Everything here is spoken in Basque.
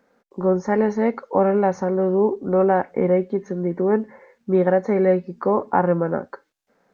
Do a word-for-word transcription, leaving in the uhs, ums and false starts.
Gonzalezek horrela azaldu du nola eraikitzen dituen migratzaileekiko harremanak.